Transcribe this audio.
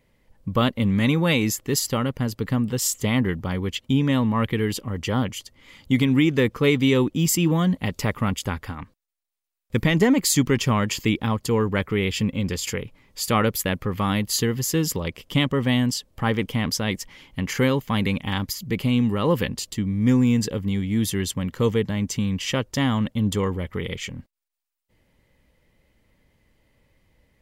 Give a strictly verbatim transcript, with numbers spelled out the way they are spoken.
But in many ways, this startup has become the standard by which email marketers are judged. You can read the Klaviyo E C one at TechCrunch dot com. The pandemic supercharged the outdoor recreation industry. Startups that provide services like camper vans, private campsites, and trail-finding apps became relevant to millions of new users when covid nineteen shut down indoor recreation.